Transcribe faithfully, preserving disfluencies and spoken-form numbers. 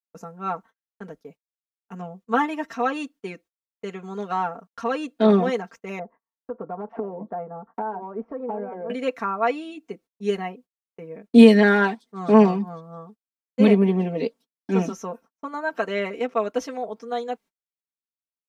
さんが、なんだっけ、あの、周りが可愛いって言ってるものが、可愛いって思えなくて、ちょっと黙っちゃうみたいな、こう一緒にノリで可愛いって言えないっていう。言えない。うんうんうんうん。無理無理無理無理。そうそうそう。そんな中で、やっぱ私も大人になって